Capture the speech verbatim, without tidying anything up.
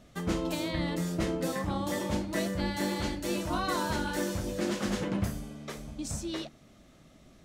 Can't go home with anyone. You see,